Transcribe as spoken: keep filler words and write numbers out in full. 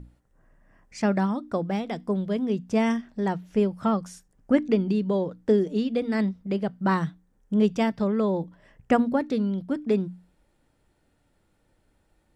Sau đó, cậu bé đã cùng với người cha là Phil Cox quyết định đi bộ từ Ý đến Anh để gặp bà. Người cha thổ lộ, trong quá trình quyết định